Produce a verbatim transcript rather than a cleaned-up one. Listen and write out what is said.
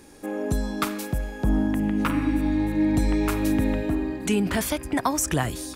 Den perfekten Ausgleich